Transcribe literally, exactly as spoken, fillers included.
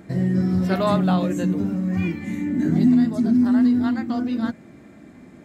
चलो अब लाओ इधर लो, इतना ही बहुत, खाना नहीं खाना, टॉफी खाना।